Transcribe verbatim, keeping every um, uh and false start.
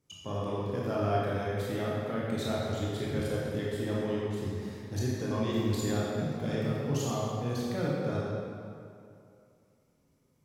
palvelut etälääkäreiksi ja kaikki sähköisiksi reseptieksi ja muiksi. Ja sitten on ihmisiä, jotka eivät osaa edes käyttää